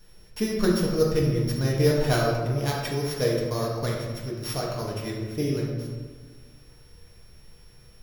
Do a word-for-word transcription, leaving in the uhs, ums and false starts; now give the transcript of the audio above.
Two principal opinions may be upheld in the actual state of our acquaintance with the psychology of the feelings.